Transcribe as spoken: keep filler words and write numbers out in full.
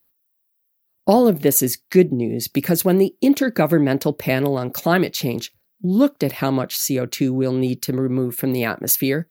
All of this is good news because when the Intergovernmental Panel on Climate Change looked at how much C O two we'll need to remove from the atmosphere,